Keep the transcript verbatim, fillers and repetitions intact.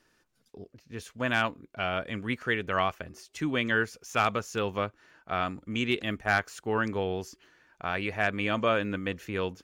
just went out uh, and recreated their offense. Two wingers, Saba, Silva, um, immediate impact, scoring goals. Uh, you had Muyumba in the midfield.